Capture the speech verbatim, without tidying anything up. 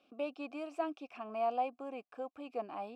बे गिदिर जांखिखांनायालाय बोरैखो फैगोन आइ.